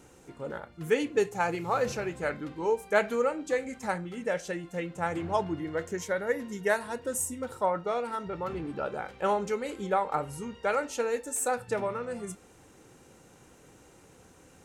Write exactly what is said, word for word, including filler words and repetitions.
میکنند. وی به تحریم ها اشاره کرد و گفت در دوران جنگ تحمیلی در شدیدترین تحریم ها بودیم و کشورهای دیگر حتی سیم خاردار هم به ما نمیدادند. امام جمعه ایلام افزود در آن شرایط سخت جوانان حزب